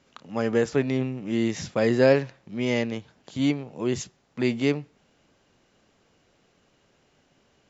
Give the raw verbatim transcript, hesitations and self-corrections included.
my best friend name is Faizal. Me and him always play game